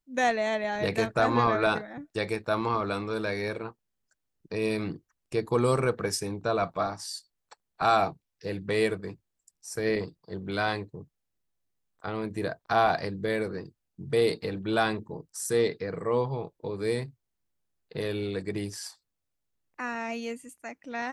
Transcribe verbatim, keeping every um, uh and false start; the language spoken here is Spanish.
Dale, dale, a ver, Ya que da- estamos dame la habla- última. ya que estamos hablando de la guerra, em, ¿qué color representa la paz? A, el verde. C, el blanco. Ah, no, mentira. A, el verde. B, el blanco. C, el rojo. O D, el gris. Ay, ese está claro.